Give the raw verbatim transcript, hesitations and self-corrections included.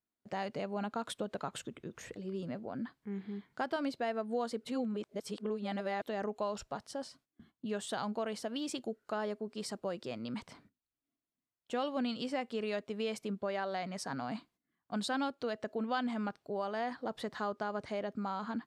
täyteen vuonna kaksituhattakaksikymmentäyksi, eli viime vuonna. Mm-hmm. Katoamispäivän vuosi ja rukouspatsas, jossa on korissa viisi kukkaa ja kukissa poikien nimet. Jolvonin isä kirjoitti viestin pojalleen ja sanoi, on sanottu, että kun vanhemmat kuolee, lapset hautaavat heidät maahan.